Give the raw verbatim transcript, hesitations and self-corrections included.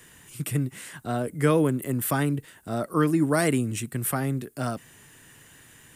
You can uh, go and, and find uh, early writings. You can find uh,